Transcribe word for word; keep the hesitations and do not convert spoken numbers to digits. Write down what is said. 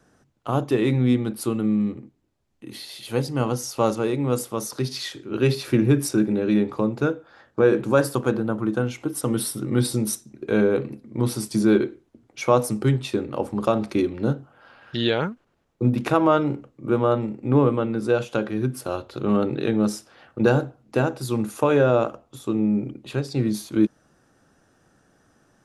hat der irgendwie mit so einem, ich, ich weiß nicht mehr, was es war, es war irgendwas, was richtig, richtig viel Hitze generieren konnte. Weil du weißt doch, bei der napolitanischen Pizza müssen, müssen's, äh, muss es diese schwarzen Pünktchen auf dem Rand geben, ne? Ja, Und die kann man, wenn man, nur wenn man eine sehr starke Hitze hat, wenn man irgendwas, und der hat, der hatte so ein Feuer, so ein, ich weiß nicht, wie es, wie